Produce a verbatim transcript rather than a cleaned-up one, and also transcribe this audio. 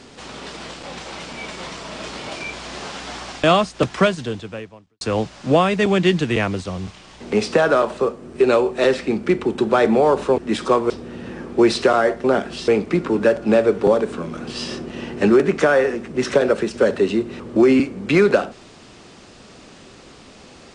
I asked the president of Avon Brazil why they went into the Amazon. Instead of, uh, you know, asking people to buy more from Discovery, we start us, bring people that never bought it from us. And with the kind, this kind of strategy, we build up